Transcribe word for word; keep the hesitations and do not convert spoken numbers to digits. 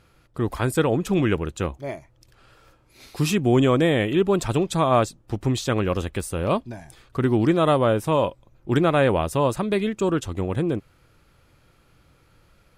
그리고 관세를 엄청 물려버렸죠. 네. 구십오 년에 일본 자동차 부품 시장을 열어 제꼈어요. 네. 그리고 우리나라에서 우리나라에 와서 삼백일 조를 적용을 했는데